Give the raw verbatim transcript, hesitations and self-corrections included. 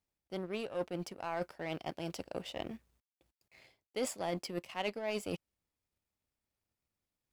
then reopened to our current Atlantic Ocean. This led to a categorization